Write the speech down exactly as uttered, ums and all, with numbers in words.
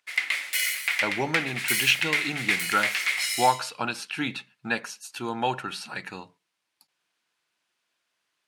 A woman in traditional Indian dress walks on a street next to a motorcycle.